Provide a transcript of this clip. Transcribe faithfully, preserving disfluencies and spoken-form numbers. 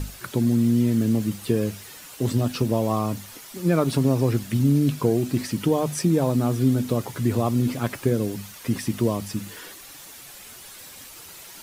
k tomu nie menovite označovala, nerad by som to nazval, že vinníkov tých situácií, ale nazvime to ako keby hlavných aktérov tých situácií.